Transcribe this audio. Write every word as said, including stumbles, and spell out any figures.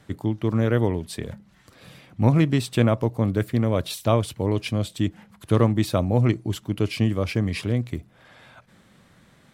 kultúrnej revolúcie. Mohli by ste napokon definovať stav spoločnosti, v ktorom by sa mohli uskutočniť vaše myšlienky?